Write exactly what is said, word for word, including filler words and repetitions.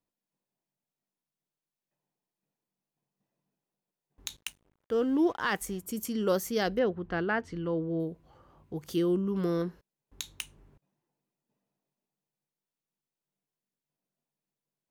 Tolú àti Títí lọ sí Abẹ́òkúta láti lọ wo òkè Olúmọ.